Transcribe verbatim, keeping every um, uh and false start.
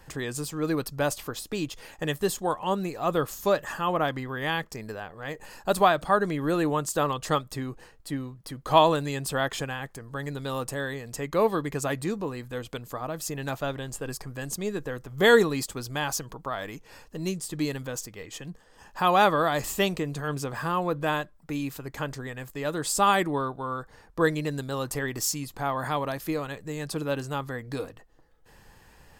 Is this really what's best for speech? And if this were on the other foot, how would I be reacting to that, right? That's why a part of me really wants Donald Trump to to to call in the Insurrection Act and bring in the military and take over, because I do believe there's been fraud. I've seen enough evidence that has convinced me that there at the very least was mass impropriety that needs to be an investigation. However, I think in terms of how would that be for the country, and if the other side were, were bringing in the military to seize power, how would I feel? And the answer to that is not very good.